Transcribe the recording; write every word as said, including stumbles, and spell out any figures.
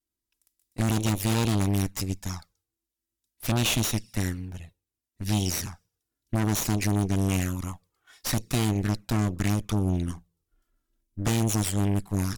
È ora di avviare la mia attività. Finisce settembre, Visa, nuova stagione dell'euro, settembre, ottobre, autunno, Benza su emme quattro.